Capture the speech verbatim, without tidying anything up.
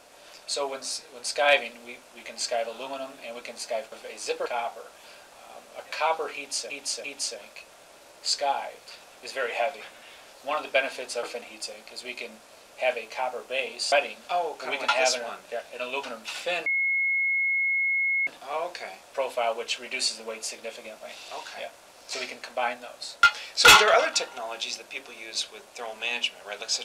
So when, when skiving, we, we can skive aluminum and we can skive a zipper copper. Um, a copper heat sink, heat sink, heat sink skived is very heavy. One of the benefits of a heat sink is we can have a copper base threading. Oh, kind we can like have this an, one. an aluminum fin oh, okay. profile, which reduces the weight significantly. Okay. Yeah. So we can combine those. So there are other technologies that people use with thermal management, right? Like such